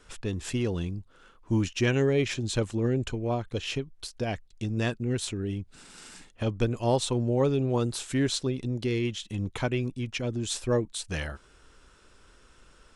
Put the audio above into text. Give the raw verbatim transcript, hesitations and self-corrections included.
and feeling, whose generations have learned to walk a ship's deck in that nursery, have been also more than once fiercely engaged in cutting each other's throats there.